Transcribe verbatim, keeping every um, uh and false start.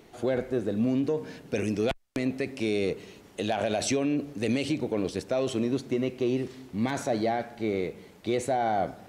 fuertes del mundo, pero indudablemente que la relación de México con los Estados Unidos tiene que ir más allá que, que esa